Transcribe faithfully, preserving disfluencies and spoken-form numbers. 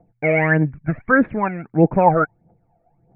And the first one, we'll call her